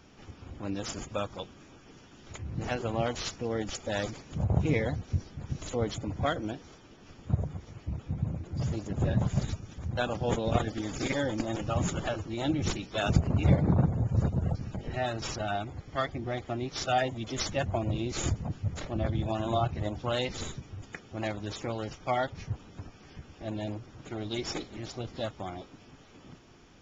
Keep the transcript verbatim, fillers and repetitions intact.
when this is buckled. It has a large storage bag here, storage compartment. See that, that that'll hold a lot of your gear, and then it also has the underseat basket here. It has uh, parking brake on each side. You just step on these whenever you want to lock it in place, whenever the stroller is parked, and then to release it, you just lift up on it.